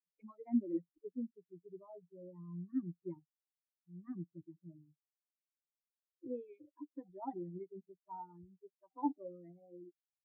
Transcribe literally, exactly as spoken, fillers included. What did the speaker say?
stiamo vedendo che la psicosintesi si rivolge a un'ampia, un'ampia platea. E a Saggiori, vedete in questa, in questa foto, è